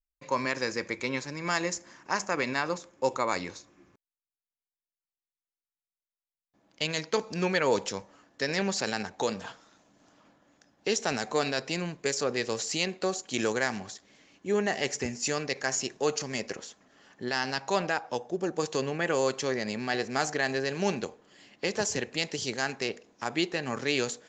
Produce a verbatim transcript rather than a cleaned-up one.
comer desde pequeños animales hasta venados o caballos. En el top número ocho tenemos a la anaconda. Esta anaconda tiene un peso de doscientos kilogramos y una extensión de casi ocho metros. La anaconda ocupa el puesto número ocho de animales más grandes del mundo. Esta serpiente gigante habita en los ríos